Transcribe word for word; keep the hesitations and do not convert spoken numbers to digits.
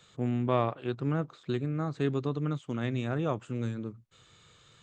Zumba, ये तो मैंने, लेकिन ना सही बताओ तो मैंने सुना ही नहीं यार, ये ऑप्शन कहीं तो।